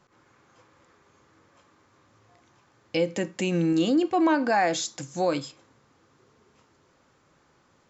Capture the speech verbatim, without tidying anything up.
это ты мне не помогаешь твой